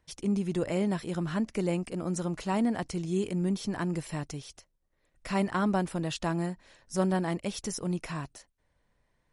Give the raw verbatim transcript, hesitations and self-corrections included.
individuell nach ihrem Handgelenk in unserem kleinen Atelier in München angefertigt. Kein Armband von der Stange, sondern ein echtes Unikat.